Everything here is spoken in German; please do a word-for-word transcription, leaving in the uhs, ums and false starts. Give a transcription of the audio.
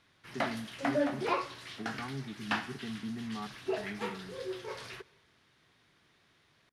Vorrang gegenüber dem Binnenmarkt eingeräumt.